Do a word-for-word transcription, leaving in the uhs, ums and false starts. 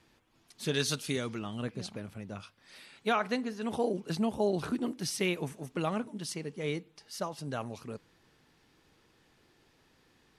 So dis wat vir jou belangrik is ja. By van die dag. Ja, ek dink dit is nogal is nogal goed om te sê of of belangrik om te sê dat jy het selfs in Danwil groot.